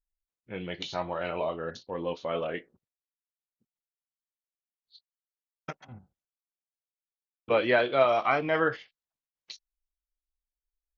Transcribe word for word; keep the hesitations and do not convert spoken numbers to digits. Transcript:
and make it sound more analog or, or lo-fi like. But yeah, uh, I never